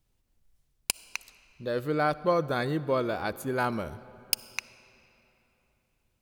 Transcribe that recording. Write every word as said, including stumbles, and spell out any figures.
Ɖevi la kpɔ dã yibɔ le ati la me.